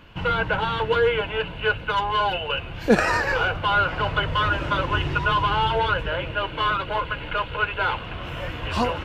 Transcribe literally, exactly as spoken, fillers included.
Side the highway and it's just a rolling. That fire's gonna be burning for at least another hour, and there ain't no fire department to come put it out. It's How, gonna